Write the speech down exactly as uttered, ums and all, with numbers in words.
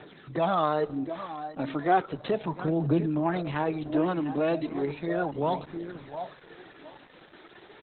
God. I forgot the typical good morning, how you doing? I'm glad that you're here. Welcome.